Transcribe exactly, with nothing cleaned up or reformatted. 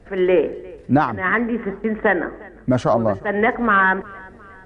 في الله. نعم. انا عندي ستين سنة ما شاء الله. بستناك مع